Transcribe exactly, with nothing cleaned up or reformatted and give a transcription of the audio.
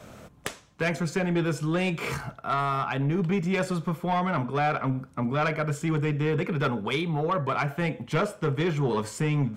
Thanks for sending me this link. Uh, I knew B T S was performing. I'm glad. I'm. I'm glad I got to see what they did. They could have done way more, but I think just the visual of seeing